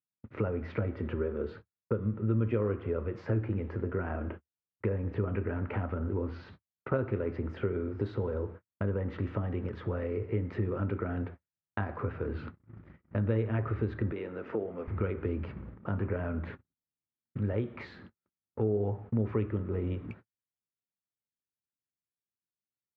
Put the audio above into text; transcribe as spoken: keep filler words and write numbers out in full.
flowing straight into rivers, but the majority of it soaking into the ground, going through underground caverns, was percolating through the soil and eventually finding its way into underground aquifers. And they aquifers can be in the form of great big underground lakes, or more frequently